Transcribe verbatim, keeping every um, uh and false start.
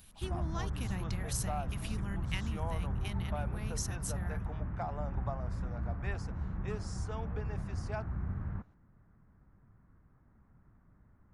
He will like it, I dare say, if you learn anything in any way, said Sarah. Até como calango balançando a cabeça, eles são beneficiados